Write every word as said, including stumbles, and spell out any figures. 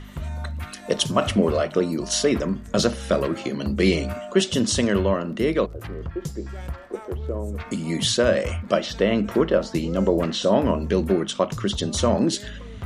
it's much more likely you'll see them as a fellow human being. Christian singer Lauren Daigle has made history with her song You Say by staying put as the number one song on Billboard's Hot Christian Songs